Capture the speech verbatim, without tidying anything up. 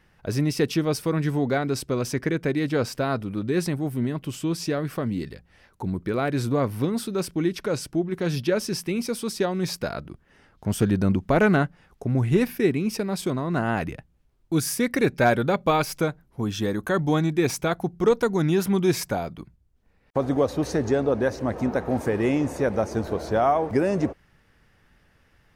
As iniciativas foram divulgadas pela Secretaria de Estado do Desenvolvimento Social e Família, como pilares do avanço das políticas públicas de assistência social no Estado, consolidando o Paraná como referência nacional na área. O secretário da pasta, Rogério Carboni, destaca o protagonismo do Estado. Foz do Iguaçu sediando a décima quinta Conferência da Assistência Social, grande